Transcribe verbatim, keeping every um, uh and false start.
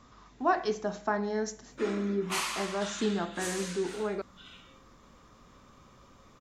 What is the funniest thing you have ever seen your parents do? Oh my god.